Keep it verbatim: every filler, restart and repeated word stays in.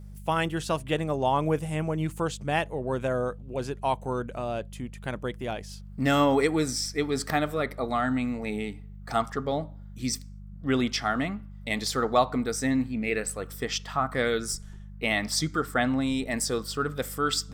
find yourself getting along with him when you first met, or were there was it awkward uh, to to kind of break the ice? No, it was it was kind of like alarmingly comfortable. He's really charming and just sort of welcomed us in. He made us like fish tacos and super friendly. And so sort of the first